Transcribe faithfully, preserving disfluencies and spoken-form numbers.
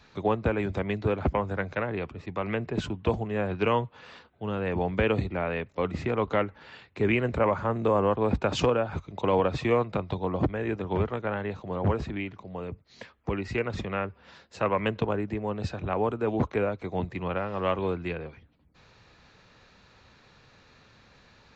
que cuenta el Ayuntamiento de Las Palmas de Gran Canaria, principalmente sus dos unidades de dron, una de bomberos y la de policía local, que vienen trabajando a lo largo de estas horas en colaboración tanto con los medios del Gobierno de Canarias como de la Guardia Civil, como de Policía Nacional, Salvamento Marítimo, en esas labores de búsqueda que continuarán a lo largo del día de hoy.